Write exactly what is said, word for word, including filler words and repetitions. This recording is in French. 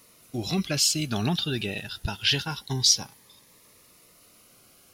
ou remplacé dans l'entre-deux-guerres par Gérard Ansart.